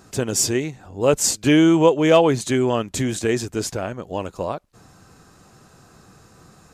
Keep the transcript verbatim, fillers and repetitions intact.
Tennessee. Let's do what we always do on Tuesdays at this time at one o'clock.